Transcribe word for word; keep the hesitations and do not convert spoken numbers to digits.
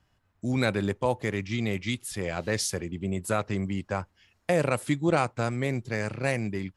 Una delle poche regine egizie ad essere divinizzata in vita è raffigurata mentre rende il